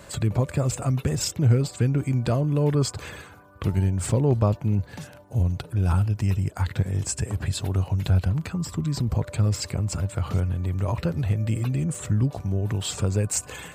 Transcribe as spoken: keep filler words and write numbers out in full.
dass du den Podcast am besten hörst, wenn du ihn downloadest. Drücke den Follow-Button und lade dir die aktuellste Episode runter. Dann kannst du diesen Podcast ganz einfach hören, indem du auch dein Handy in den Flugmodus versetzt.